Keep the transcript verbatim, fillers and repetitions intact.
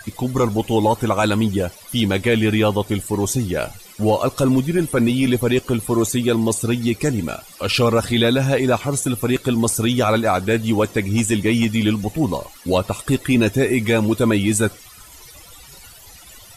كبرى البطولات العالمية في مجال رياضة الفروسية. وألقى المدير الفني لفريق الفروسية المصري كلمة أشار خلالها إلى حرص الفريق المصري على الإعداد والتجهيز الجيد للبطولة وتحقيق نتائج متميزة